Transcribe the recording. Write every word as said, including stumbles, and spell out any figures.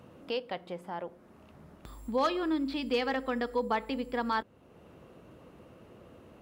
Cake cut చేశారు. OU నుంచి దేవరకొండకు బట్టి విక్రమార్క